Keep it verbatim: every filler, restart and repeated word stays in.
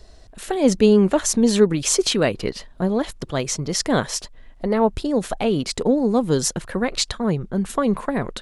Affairs being thus miserably situated, I left the place in disgust, and now appeal for aid to all lovers of correct time and fine kraut.